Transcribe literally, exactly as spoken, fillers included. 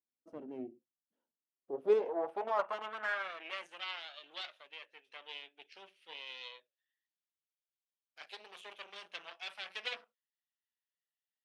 فردية. وفي وفي نوع تاني منها اللي هي الزراعة الواقفة ديت، انت ب- بتشوف آه، اكن ماسورة المية انت موقفها كده